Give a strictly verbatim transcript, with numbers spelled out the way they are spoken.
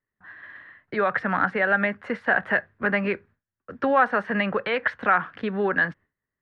juoksemaan siellä metsissä, että se jotenkin tuo se niin kuin ekstra kivuuden